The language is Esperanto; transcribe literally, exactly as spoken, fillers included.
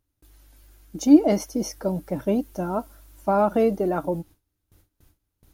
Ĝi estis konkerita fare de la romianoj.